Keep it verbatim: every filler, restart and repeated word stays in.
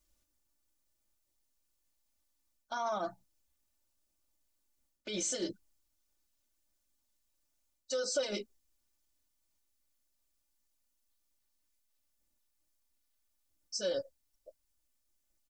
嗯，笔试就所以是